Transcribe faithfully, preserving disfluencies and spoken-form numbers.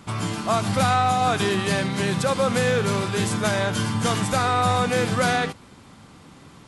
A cloudy image of a Middle East land comes down in wreck.